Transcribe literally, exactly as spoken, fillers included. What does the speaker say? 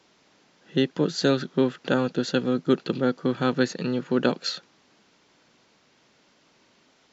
he put sales growth down to several good tobacco harvests and new products